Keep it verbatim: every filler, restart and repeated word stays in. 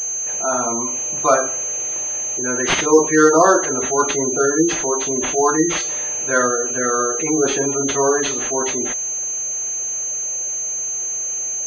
Um, but, you know, they still appear in art in the fourteen thirties, fourteen forties. There are, there are English inventories of the fourteen